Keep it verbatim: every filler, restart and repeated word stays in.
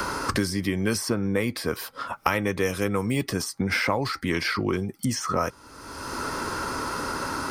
sie die Nissan Native, eine der renommiertesten Schauspielschulen Israels.